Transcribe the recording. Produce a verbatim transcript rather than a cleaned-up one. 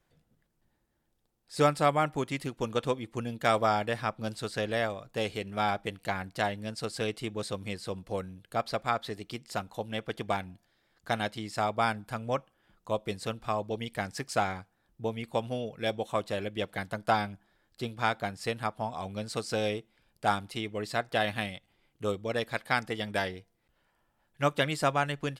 ส่วนชาวบ้านผู้ที่ถูกผลกระทบอีกผู้หนึ่งกล่าวว่าได้รับเงินชดเชยแล้วแต่เห็นว่าเป็นการจ่ายเงินชดเชยที่บ่สมเหตุสมผลกับสภาพเศรษฐกิจสังคมในปัจจุบันขณะที่ชาวบ้านทั้งหมดก็เป็นชนเผ่าบ่มีการศึกษาบ่มีความรู้และบ่เข้าใจระเบียบการต่างๆจึงพากันเซ็นรับรองเอาเงินชดเชยตามที่บริษัทจ่ายให้โดยบ่ได้คัดค้านแต่อย่างใดนอกจากนี้ชาวบ้านในพื้น